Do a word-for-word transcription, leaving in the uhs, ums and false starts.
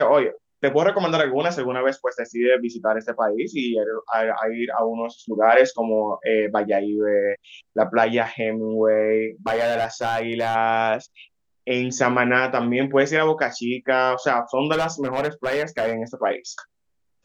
Oye, te puedo recomendar algunas si alguna vez pues decides visitar este país y ir a, a ir a unos lugares como eh, Bayahíbe, la playa Hemingway, Bahía de las Águilas, en Samaná también puedes ir a Boca Chica, o sea, son de las mejores playas que hay en este país.